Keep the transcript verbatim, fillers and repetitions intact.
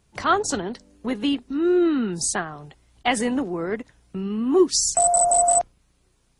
consonant with the mm sound, as in the word moose.